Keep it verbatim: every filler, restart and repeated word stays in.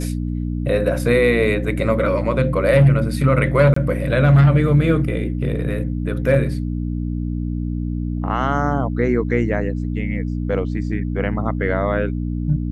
desde hace, desde que nos graduamos del colegio, no sé si lo recuerdas, pues él era más amigo mío que, que de, de ustedes. Ah, ok, ok, ya, ya sé quién es. Pero sí, sí, tú eres más apegado a él.